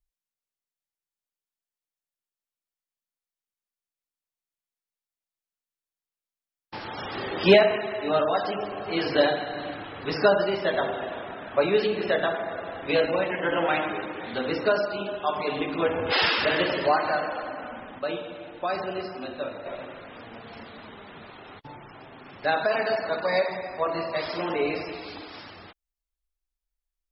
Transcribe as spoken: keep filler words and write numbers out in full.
Here you are watching is the viscosity setup. By using this setup, we are going to determine the viscosity of a liquid, that is water, by Poisson's method. The apparatus required for this experiment is